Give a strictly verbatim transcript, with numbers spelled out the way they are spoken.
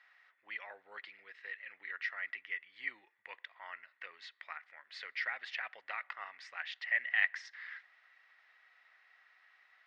we are working with it, and we are trying to get you booked on those platforms. So travis chappell dot com slash ten x.